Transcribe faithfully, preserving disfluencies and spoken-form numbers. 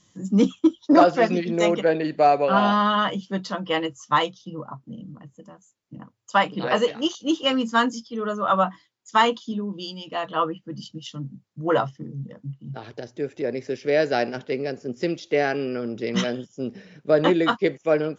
Das ist nicht notwendig. Das ist nicht notwendig, Barbara. Ah, ich würde schon gerne zwei Kilo abnehmen, weißt du das? Ja, zwei Kilo. Nein, also ja. nicht, nicht irgendwie zwanzig Kilo oder so, aber zwei Kilo weniger, glaube ich, würde ich mich schon wohler fühlen irgendwie. Ach, das dürfte ja nicht so schwer sein, nach den ganzen Zimtsternen und den ganzen Vanillekipferln und